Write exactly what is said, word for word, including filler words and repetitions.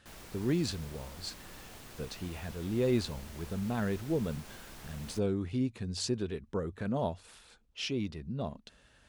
The reason was that he had a liaison with a married woman, and though he considered it broken off, she did not.